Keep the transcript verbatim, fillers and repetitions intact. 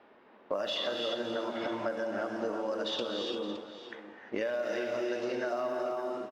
وأشهد أن محمدا عبده ورسوله يا أيها الذين آمنوا